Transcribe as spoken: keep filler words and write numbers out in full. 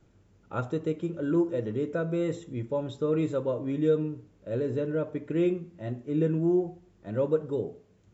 after taking a look at the database, we found stories about William Alexander Pickering and Ian Woo and Robert Goh